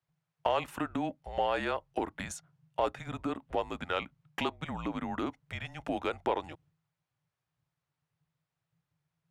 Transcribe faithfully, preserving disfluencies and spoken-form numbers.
Alfredo മായ Ortiz അധികൃതർ വന്നതിനാൽ ക്ലബ്ബിലുള്ളവരോട് പിരിഞ്ഞു പോകാൻ പറഞ്ഞു.